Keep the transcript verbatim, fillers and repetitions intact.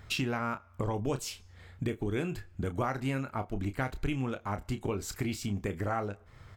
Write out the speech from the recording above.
și la roboți. De curând, The Guardian a publicat primul articol scris integral